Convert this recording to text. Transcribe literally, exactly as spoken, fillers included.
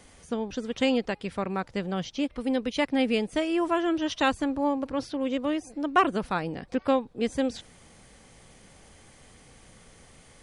Są przyzwyczajeni do takiej formy aktywności. Powinno być jak najwięcej i uważam, że z czasem było po prostu ludzie, bo jest no bardzo fajne. Tylko jestem